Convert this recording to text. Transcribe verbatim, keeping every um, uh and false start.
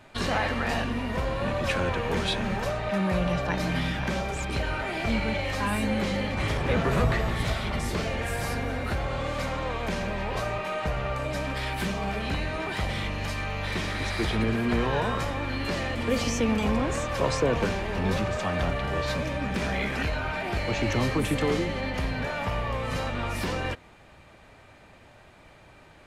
So I ran. I could try to divorce him. I'm ready to fight my own battles. You would find me. Hey, Brooke. Let's get your name in your arm. What did you say your name was? I'll say it, but I need you to find Doctor Wilson when you're here. Was she drunk when she told you?